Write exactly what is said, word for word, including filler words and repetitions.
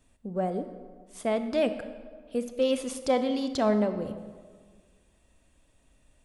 "Well," said Dick, his face steadily turned away.